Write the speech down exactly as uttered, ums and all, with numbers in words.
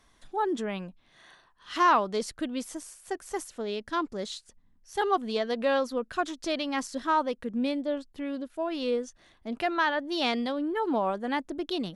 Wondering how this could be su- successfully accomplished, some of the other girls were cogitating as to how they could meander through the four years and come out at the end knowing no more than at the beginning.